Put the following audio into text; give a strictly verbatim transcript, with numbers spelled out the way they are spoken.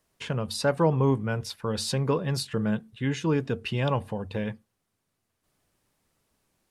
of several movements for a single instrument, usually the pianoforte.